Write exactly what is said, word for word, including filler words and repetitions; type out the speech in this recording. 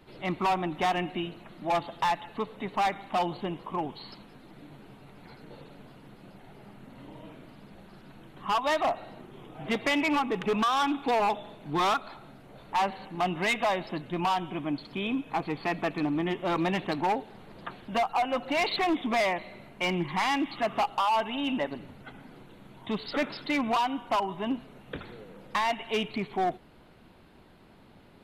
employment guarantee was at fifty-five thousand crores. However, depending on the demand for work, as Manrega is a demand-driven scheme, as I said that in a minute, a minute ago, the allocations were enhanced at the R E level to sixty-one thousand eighty-four